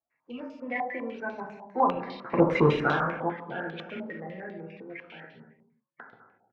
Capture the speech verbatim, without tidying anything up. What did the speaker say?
Die mussten deswegen besonders hohe Milchproduktionszahlen auf für bestimmte Länder nicht überschreiten.